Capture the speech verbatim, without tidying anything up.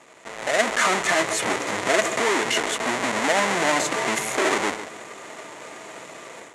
All contacts with both voyages will be long lost before the